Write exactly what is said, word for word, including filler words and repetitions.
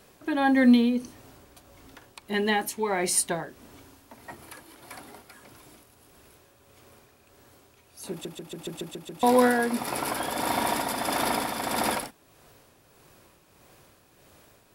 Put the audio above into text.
it underneath, and that's where I start. So forward.